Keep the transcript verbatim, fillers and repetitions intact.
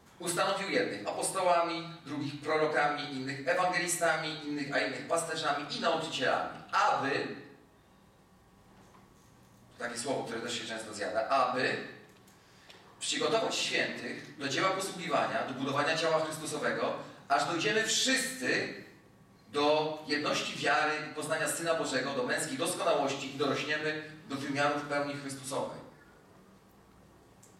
Ustanowił jednych apostołami, drugich prorokami, innych ewangelistami, innych, a innych pasterzami i nauczycielami, aby, takie słowo, które też się często zjada, aby przygotować świętych do dzieła posługiwania, do budowania ciała Chrystusowego, aż dojdziemy wszyscy do jedności wiary i poznania Syna Bożego, do męskiej doskonałości i dorośniemy do wymiarów pełni Chrystusowej.